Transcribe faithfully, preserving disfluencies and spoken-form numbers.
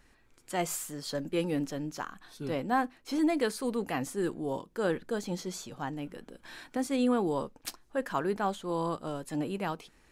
在死神边缘挣扎。对，那其实那个速度感是我个个性是喜欢那个的，但是因为我会考虑到说，呃，整个医疗体